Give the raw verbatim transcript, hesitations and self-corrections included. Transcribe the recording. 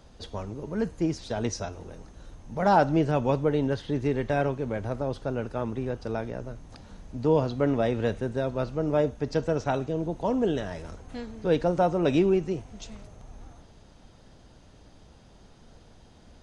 स्पॉन्ड को, बोले तीस चालीस साल हो गए। बड़ा आदमी था, बहुत बड़ी इंडस्ट्री थी, रिटायर होके बैठा था, उसका लड़का अमेरिका चला गया था, दो हस्बैंड वाइफ रहते थे। अब हस्बैंड वाइफ पिछहत्तर साल के, उनको कौन मिलने आएगा, तो एकलता तो लगी हुई थी।